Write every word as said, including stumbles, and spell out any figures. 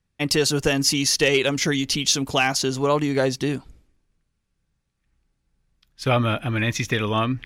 scientists with N C State. I'm sure you teach some classes. What all do you guys do? So I'm a I'm an N C State alum.